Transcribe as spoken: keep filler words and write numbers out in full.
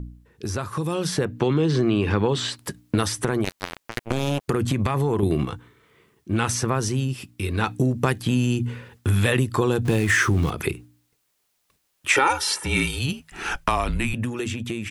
Zachoval se pomezný hvozd na straně proti Bavorům, na svazích i na úpatí velikolepé Šumavy. Část její a nejdůležitější